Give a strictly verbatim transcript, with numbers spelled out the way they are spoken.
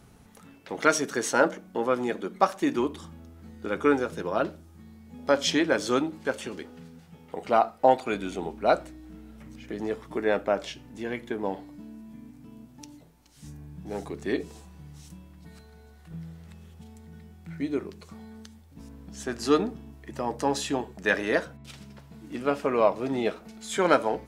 Donc là c'est très simple, on va venir de part et d'autre de la colonne vertébrale patcher la zone perturbée. Donc là, entre les deux omoplates, je vais venir coller un patch directement d'un côté, puis de l'autre. Cette zone est en tension derrière, il va falloir venir sur l'avant